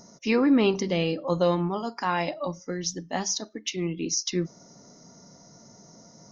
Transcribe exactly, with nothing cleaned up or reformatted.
Few remain today, although Molokai offers the best opportunities to